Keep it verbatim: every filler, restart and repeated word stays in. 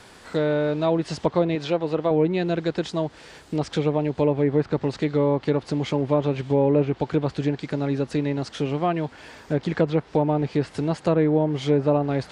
Na ulicy Spokojnej drzewo zerwało linię energetyczną. Na skrzyżowaniu Polowej Wojska Polskiego kierowcy muszą uważać, bo leży pokrywa studzienki kanalizacyjnej na skrzyżowaniu. Kilka drzew połamanych jest na Starej Łomży, zalana jest